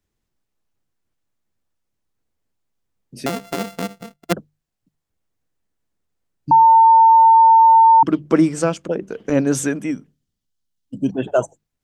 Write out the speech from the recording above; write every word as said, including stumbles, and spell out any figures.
Sim. Perigos à espreita. É nesse sentido. E tu tens de estar